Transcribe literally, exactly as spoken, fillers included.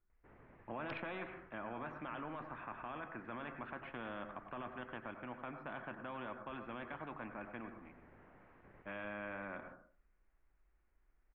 هو انا شايف، هو بس معلومه صححها لك، الزمالك ما خدش ابطال افريقيا في ألفين وخمسة، اخر دوري ابطال الزمالك اخده كان في ألفين واثنين. آه